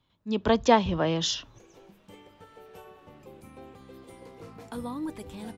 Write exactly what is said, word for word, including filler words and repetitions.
Не протягиваешь. Along with the can of